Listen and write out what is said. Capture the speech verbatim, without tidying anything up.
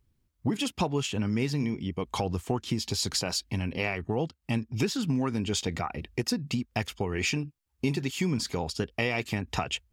We've just published an amazing new ebook called The Four Keys to Success in an A I World, and this is more than just a guide. It's a deep exploration into the human skills that A I can't touch